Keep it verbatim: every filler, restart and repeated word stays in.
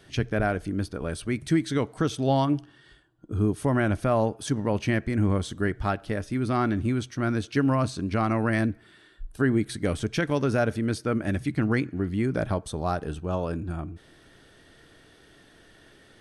Check that out if you missed it last week. Two weeks ago, Chris Long, who former N F L Super Bowl champion, who hosts a great podcast, he was on and he was tremendous. Jim Ross and John Oran three weeks ago. So check all those out if you missed them. And if you can rate and review, that helps a lot as well. And um,